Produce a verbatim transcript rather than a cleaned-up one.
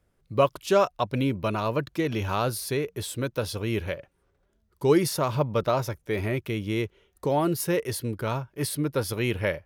بقچہ اپنی بناوٹ کے لحاظ سے اسمِ تصغیر ہے۔ کوئی صاحب بتا سکتے ہیں کہ یہ کون سے اسم کا اسمِ تصغیر ہے؟